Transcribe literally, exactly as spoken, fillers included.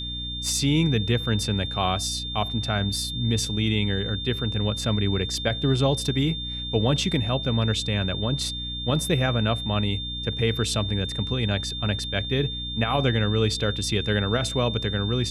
seeing the difference in the costs, oftentimes misleading or, or different than what somebody would expect the results to be. But once you can help them understand that once once they have enough money to pay for something that's completely unex- unexpected, now they're going to really start to see it. They're going to rest well, but they're going to really